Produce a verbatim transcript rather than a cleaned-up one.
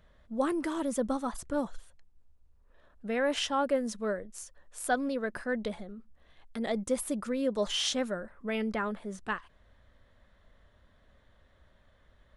One God is above us both. Vereshchagin's words suddenly recurred to him, and a disagreeable shiver ran down his back.